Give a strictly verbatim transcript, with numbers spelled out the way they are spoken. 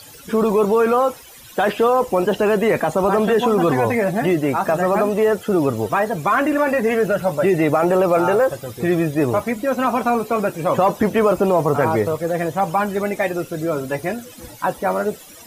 শুরু করবো হইলো চারশো পঞ্চাশ টাকা দিয়ে কাঁচা বাদাম দিয়ে শুরু করবো। জি জি কাঁচা বাদাম দিয়ে শুরু করবো। বান্ডিল বান্ডিল থ্রি পিস সব জি জি বান্ডেলে বান্ডেলে থ্রি পিস দিব। ফিফটি পার্সেন্ট অফার তাহলে চলবে সব সব ফিফটি পার্সেন্ট অফার থাকবে। ওকে দেখেন সব বান্ডিল বান্ডিল কাটে দিচ্ছে ভিউয়ার্স। দেখেন আজকে আমরা